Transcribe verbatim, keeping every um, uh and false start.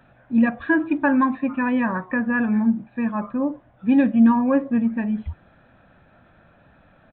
Il a principalement fait carrière à Casale Monferrato, ville du nord-ouest de l'Italie.